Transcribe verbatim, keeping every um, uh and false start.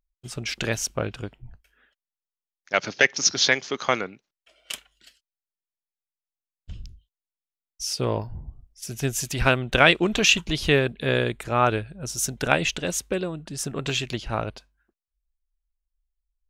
so einen Stressball drücken. Ja, perfektes Geschenk für Conan. So. Es sind jetzt, die haben drei unterschiedliche äh, Grade. Also es sind drei Stressbälle und die sind unterschiedlich hart.